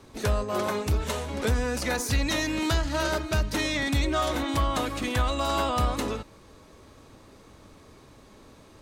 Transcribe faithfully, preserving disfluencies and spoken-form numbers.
Yalan, özgəsinin məhəbbətin inanmaq yalandır.